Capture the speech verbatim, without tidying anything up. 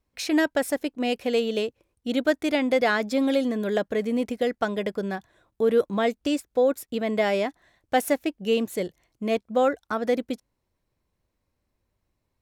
ദക്ഷിണ പസഫിക് മേഖലയിലെ ഇരുപത്തിരണ്ട് രാജ്യങ്ങളിൽ നിന്നുള്ള പ്രതിനിധികൾ പങ്കെടുക്കുന്ന ഒരു മൾട്ടി സ്പോർട്സ് ഇവന്റായ പസഫിക് ഗെയിംസിൽ നെറ്റ്ബോൾ അവതരിപ്പി